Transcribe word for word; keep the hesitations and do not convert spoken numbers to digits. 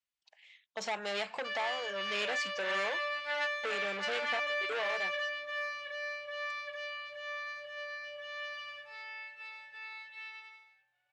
O sea, me habías contado de dónde eras y todo, pero no sabía que estabas en Perú ahora.